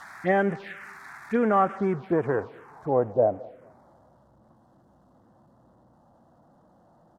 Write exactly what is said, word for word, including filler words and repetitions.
And do not be bitter toward them.